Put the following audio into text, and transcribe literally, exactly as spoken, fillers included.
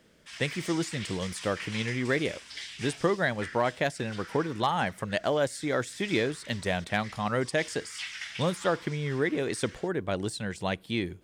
Thank you for listening to Lone Star Community Radio. This program was broadcasted and recorded live from the L S C R studios in downtown Conroe, Texas. Lone Star Community Radio is supported by listeners like you.